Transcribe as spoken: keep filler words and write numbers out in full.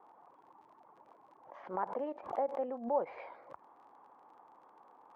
Смотреть — это любовь.